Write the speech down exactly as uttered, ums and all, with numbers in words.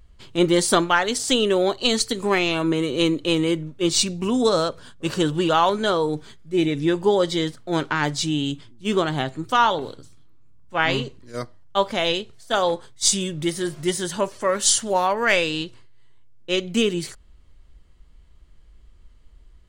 And then somebody seen her on Instagram, and and and, it, and she blew up, because we all know that if you're gorgeous on I G, you're gonna have some followers, right? Mm, yeah. Okay, so she this is this is her first soiree at Diddy's.